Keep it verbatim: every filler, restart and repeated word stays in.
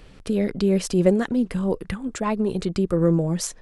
Dear, dear Stephen, let me go. Don't drag me into deeper remorse.